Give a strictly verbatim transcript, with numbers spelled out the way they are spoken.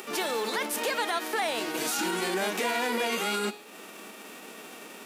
Do let's give it a fling. It's union again, mating.